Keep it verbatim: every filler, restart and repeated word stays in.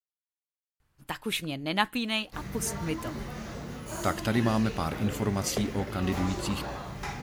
Tak už mě nenapínej a pust mi to. Tak tady máme pár informací o kandidujících